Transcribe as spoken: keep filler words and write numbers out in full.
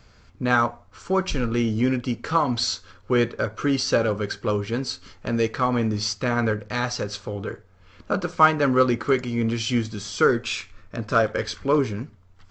Now, fortunately, Unity comes with a preset of explosions, and they come in the standard assets folder. Now, to find them really quick, you can just use the search and type explosion.